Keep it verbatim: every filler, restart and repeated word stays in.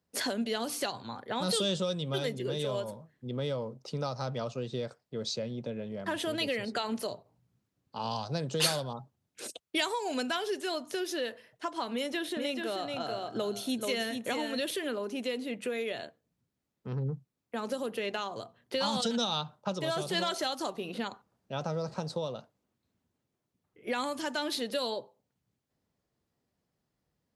层比较小嘛，然后就那所以说你们你们有你们有听到他描述一些有嫌疑的人员吗？他说那个人刚走啊，那你追到了吗？然后我们当时就就是他旁边就是那个、就是、那个、呃、楼梯间，然后我们就顺着楼梯间去追人，嗯哼，然后最后追到了，追到了、啊、真的啊？他怎么说？追到追到学校草坪上，然后他说他看错了，然后他当时就